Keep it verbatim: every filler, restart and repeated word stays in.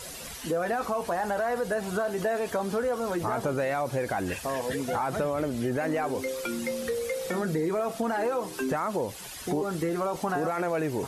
देवाड़ा खाओ पया न रहा है दस हजार लीधा के कम थोड़ी अपने वैसा। हाँ तो दे आओ फिर काल ले। आज तो मैंने लीधा ले आओ। तो मैं डेरी वाला फोन आयो। क्या को? डेरी वाला फोन आया। पुराने वाली को।